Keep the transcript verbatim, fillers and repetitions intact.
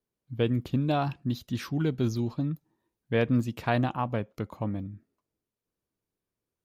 Wenn Kinder nicht die Schule besuchen, werden sie keine Arbeit bekommen.